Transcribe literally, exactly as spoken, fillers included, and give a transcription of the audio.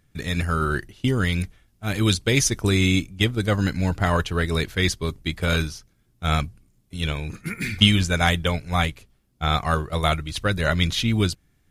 in her hearing, uh, it was basically give the government more power to regulate Facebook because, uh, you know, views that I don't like uh, are allowed to be spread there. I mean, she was